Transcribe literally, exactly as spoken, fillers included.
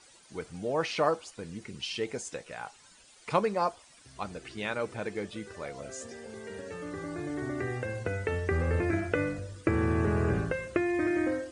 with more sharps than you can shake a stick at. Coming up on the Piano Pedagogy playlist.